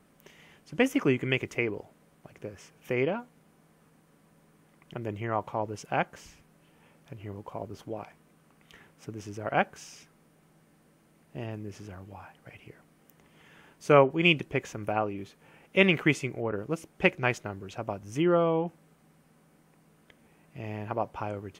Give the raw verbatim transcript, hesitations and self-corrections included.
So basically you can make a table like this. Theta, and then here I'll call this x, and here we'll call this y. So this is our x, and this is our y right here. So we need to pick some values in increasing order. Let's pick nice numbers. How about zero? And how about pi over two?